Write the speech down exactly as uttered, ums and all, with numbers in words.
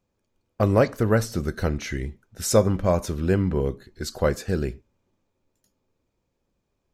Unlike the rest of the country, the southern part of Limburg is quite hilly.